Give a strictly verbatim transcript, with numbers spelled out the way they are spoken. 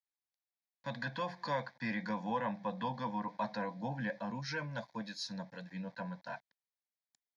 Подготовка к переговорам по договору о торговле оружием находится на продвинутом этапе.